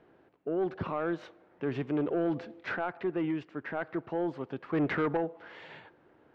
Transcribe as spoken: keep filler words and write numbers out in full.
old cars. There's even an old tractor they used for tractor pulls with a twin turbo.